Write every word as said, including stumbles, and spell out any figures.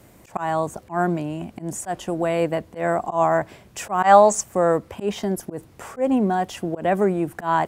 Trials Army in such a way that there are trials for patients with pretty much whatever you've got